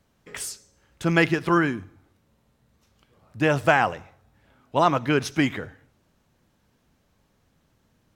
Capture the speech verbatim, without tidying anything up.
to make it through Death Valley. Well, I'm a good speaker.